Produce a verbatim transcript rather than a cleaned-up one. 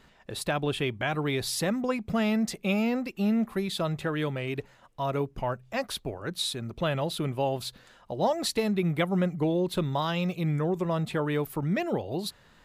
establish a battery assembly plant, and increase Ontario-made auto part exports. And the plan also involves a long-standing government goal to mine in Northern Ontario for minerals.